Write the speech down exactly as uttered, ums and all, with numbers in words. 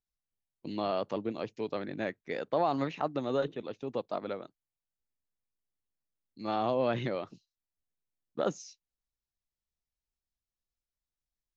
كنا طالبين اشطوطه من هناك، طبعا ما فيش حد ما داش الاشطوطه بتاع بلبن. ما هو ايوه. بس